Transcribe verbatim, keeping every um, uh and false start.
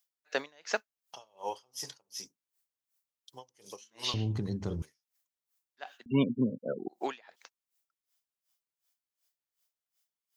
أنت مين هيكسب؟ آه، هو خمسين خمسين ممكن برشلونة ماشي. ممكن انتر ميلان. لا اديني اديني قول لي حتى.